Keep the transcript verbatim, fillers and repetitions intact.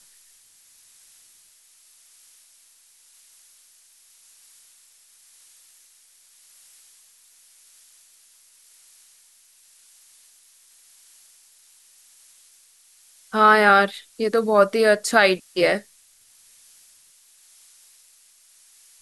हाँ यार, ये तो बहुत ही अच्छा आइडिया है।